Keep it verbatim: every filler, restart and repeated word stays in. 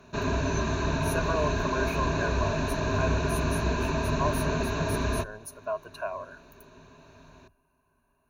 Several commercial airlines and pilot associations also expressed concerns about the tower.